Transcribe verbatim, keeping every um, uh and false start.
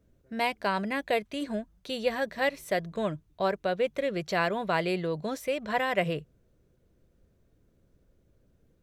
मैं कामना करती हूँ कि यह घर सद्गुण और पवित्र विचारों वाले लोगों से भरा रहे।